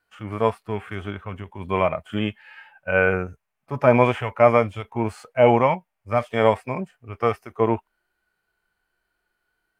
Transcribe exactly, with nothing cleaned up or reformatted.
wzrostów, jeżeli chodzi o kurs dolara, czyli tutaj może się okazać, że kurs euro zacznie rosnąć, że to jest tylko ruch